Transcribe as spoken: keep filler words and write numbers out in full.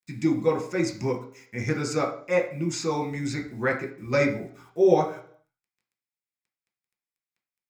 to do, go to Facebook and hit us up at New Soul Music Record Label, or